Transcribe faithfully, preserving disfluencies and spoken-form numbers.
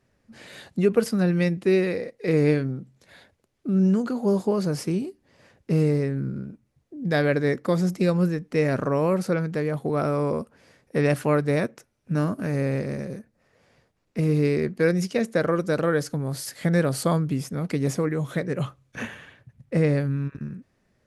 Yo personalmente em, nunca he jugado juegos así. em, a ver, de cosas, digamos, de terror. Solamente había jugado el Left four Dead, ¿no? Eh, eh, pero ni siquiera es terror, terror, es como s- género zombies, ¿no? Que ya se volvió un género. Em,